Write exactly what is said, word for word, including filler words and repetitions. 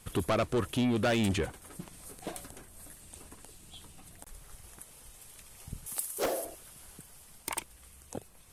para porquinho da Índia.